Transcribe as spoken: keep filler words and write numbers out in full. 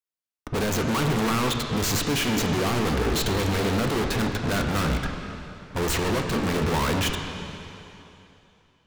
but as it might have aroused the suspicions of the islanders to have made another attempt that night, I was reluctantly obliged